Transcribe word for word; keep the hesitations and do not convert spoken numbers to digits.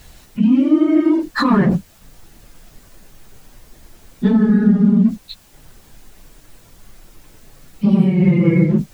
えー、はい。うーん。えー